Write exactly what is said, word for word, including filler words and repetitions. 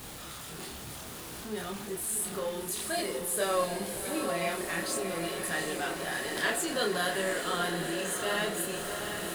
you know, it's gold plated. So anyway, I'm actually really excited about that. And actually the leather on these bags,